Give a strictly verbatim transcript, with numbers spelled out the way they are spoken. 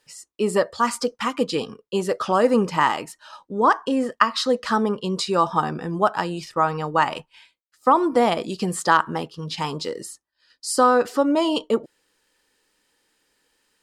Is it plastic packaging? Is it clothing tags? What is actually coming into your home and what are you throwing away? From there, you can start making changes. So for me, it